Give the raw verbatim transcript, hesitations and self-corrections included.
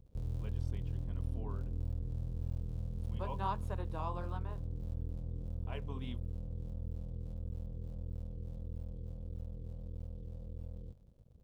legislature can afford. We but not set a dollar limit? I believe